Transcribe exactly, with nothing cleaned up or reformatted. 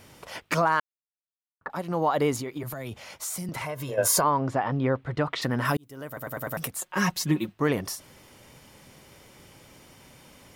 glam. I don't know what it is. You're you're very synth heavy yeah. in songs and your production and how you deliver. It's absolutely brilliant.